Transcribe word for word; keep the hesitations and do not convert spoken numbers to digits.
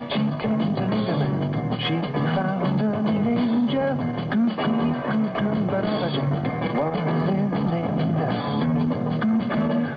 She came to England, she found an angel. Goo goo goo goo, ba da ba ja. Was in England.